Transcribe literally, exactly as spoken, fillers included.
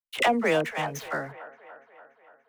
Embryo transfer.